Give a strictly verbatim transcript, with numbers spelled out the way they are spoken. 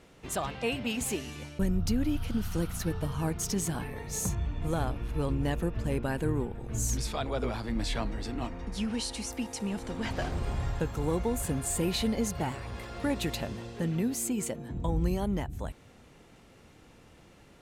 It's on A B C. When duty conflicts with the heart's desires, love will never play by the rules. It's fine weather we're having, Miss Sharma, is it not? You wish to speak to me of the weather? The global sensation is back. Bridgerton, the new season, only on Netflix.